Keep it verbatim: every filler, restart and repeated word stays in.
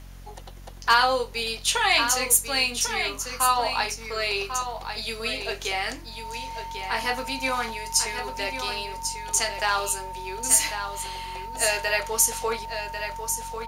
I will be trying to explain to you how I played Yui again. Yui again. I have a video on YouTube that gained ten thousand views uh, that I posted for you. Uh, that I posted for you.